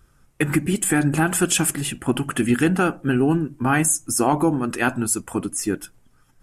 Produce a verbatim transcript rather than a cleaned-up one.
Im Gebiet werden landwirtschaftliche Produkte wie Rinder, Melonen, Mais, Sorghum und Erdnüsse produziert.